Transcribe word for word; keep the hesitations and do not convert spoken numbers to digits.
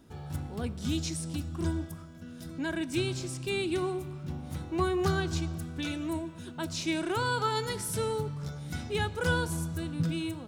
Логический круг, нордический юг, мой мальчик в плену очарованных сук. Я просто любила